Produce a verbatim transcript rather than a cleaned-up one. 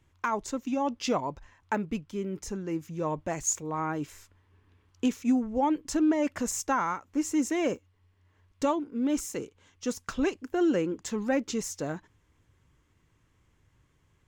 out of your job and begin to live your best life. If you want to make a start, this is it. Don't miss it. Just click the link to register.